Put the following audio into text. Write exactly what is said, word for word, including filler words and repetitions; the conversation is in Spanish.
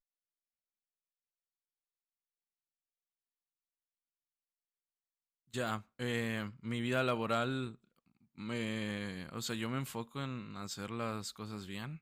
Ya, eh, mi vida laboral, me, o sea, yo me enfoco en hacer las cosas bien.